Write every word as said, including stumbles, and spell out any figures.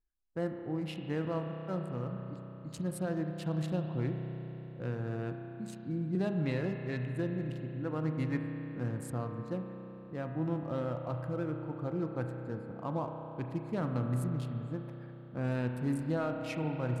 Ben o işi devraldıktan sonra iç içine sadece bir çalışan koyup, eee, hiç ilgilenmeyerek, eee, düzenli bir şekilde bana gelir, eee, sağlayacak. Ya, bunun, eee, akarı ve kokarı yok açıkçası ama öteki yandan bizim işimizin, eee, tezgâha bir şey olma